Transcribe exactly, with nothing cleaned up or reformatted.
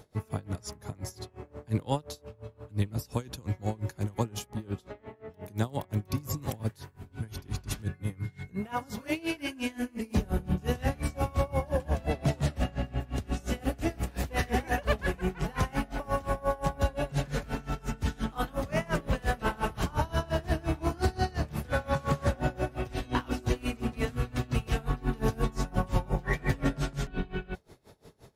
gefallen lassen kannst. Ein Ort, an dem das heute und morgen keine Rolle spielt. Genau an diesen Ort möchte ich dich mitnehmen.